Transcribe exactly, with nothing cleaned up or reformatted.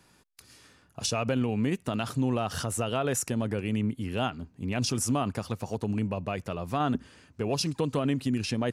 השעה הבינלאומית, אנחנו לחזרה להסכם הגרעין עם איראן. עניין של זמן, כך לפחות אומרים בבית הלבן. בוושינגטון טוענים כי נרשמה